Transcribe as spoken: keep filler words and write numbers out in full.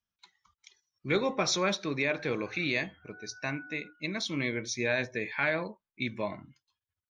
Luego pasó a estudiar teología protestante en las universidades de Halle y Bonn.